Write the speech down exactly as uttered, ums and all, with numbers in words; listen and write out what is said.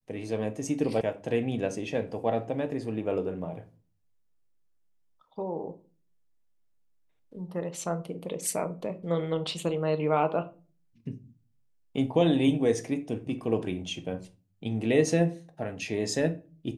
Precisamente si trova a tremilaseicentoquaranta metri sul livello del mare. Oh, interessante, interessante. Non, non ci sarei mai arrivata. In quale lingua è scritto Il Piccolo Principe? Inglese, francese,